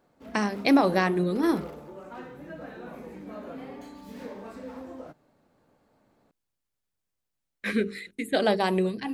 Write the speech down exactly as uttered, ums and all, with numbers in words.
À, em bảo gà nướng à? Chị sợ là gà nướng ăn